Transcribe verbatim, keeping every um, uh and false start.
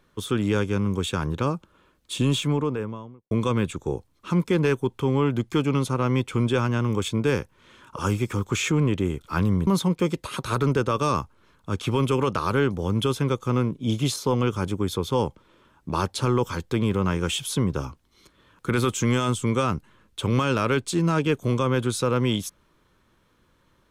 것을 이야기하는 것이 아니라 진심으로 내 마음을 공감해주고 함께 내 고통을 느껴주는 사람이 존재하냐는 것인데 아 이게 결코 쉬운 일이 아닙니다. 성격이 다 다른 데다가 아, 기본적으로 나를 먼저 생각하는 이기성을 가지고 있어서 마찰로 갈등이 일어나기가 쉽습니다. 그래서 중요한 순간 정말 나를 찐하게 공감해 줄 사람이 있...